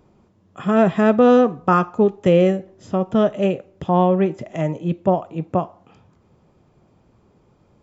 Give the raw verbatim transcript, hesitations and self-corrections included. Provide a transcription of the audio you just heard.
Herbal Bak Ku Teh Salted Egg Pork Ribs and Epok Epok